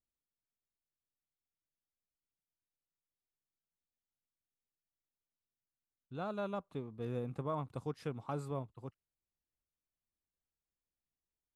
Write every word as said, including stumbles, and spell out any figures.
لا لا لا بت... ب... انت بقى ما بتاخدش محاسبة، ما بتاخدش.